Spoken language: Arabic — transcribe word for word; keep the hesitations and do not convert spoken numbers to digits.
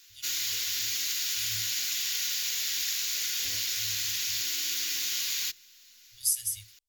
بص يا سيدي،